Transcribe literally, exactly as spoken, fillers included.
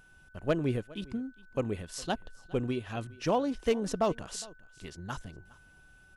But when we have eaten, when we have slept, when we have jolly things about us, it is nothing.